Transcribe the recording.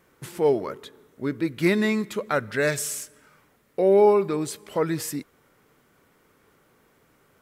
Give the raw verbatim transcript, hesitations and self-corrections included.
forward, we're beginning to address all those policy